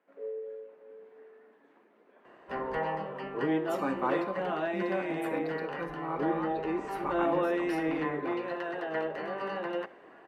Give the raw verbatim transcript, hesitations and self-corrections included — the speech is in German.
Zwei weitere Mitglieder im Center der Personalwahl, zwar eines aus